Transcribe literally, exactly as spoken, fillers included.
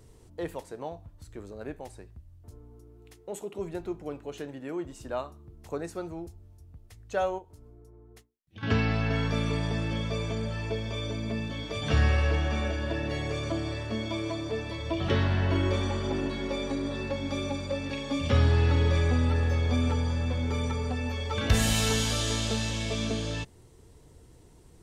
et forcément ce que vous en avez pensé. On se retrouve bientôt pour une prochaine vidéo et d'ici là, prenez soin de vous. Ciao!